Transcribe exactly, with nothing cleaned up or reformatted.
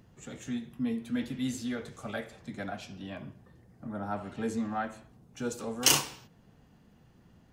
which actually make, to make it easier to collect the ganache at the end. I'm gonna have a glazing rack just over it.